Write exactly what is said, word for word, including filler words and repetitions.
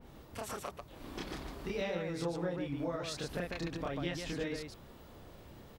The area is already worst affected by yesterday's